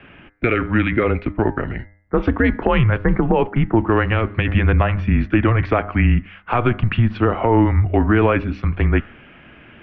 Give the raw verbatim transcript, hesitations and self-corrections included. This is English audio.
that I really got into programming. That's a great point. I think a lot of people growing up, maybe in the nineties, they don't exactly have a computer at home or realize it's something they